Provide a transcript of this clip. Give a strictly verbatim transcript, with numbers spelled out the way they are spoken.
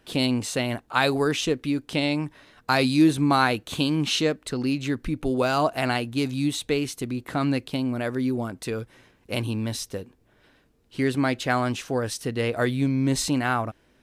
king, saying, I worship you, king. I use my kingship to lead your people well, and I give you space to become the king whenever you want to. And he missed it. Here's my challenge for us today. Are you missing out